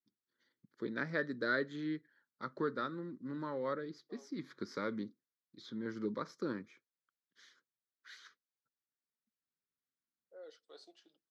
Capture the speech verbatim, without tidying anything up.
Foi, na realidade, acordar num numa hora específica, sabe. Isso me ajudou bastante. É, acho que faz sentido.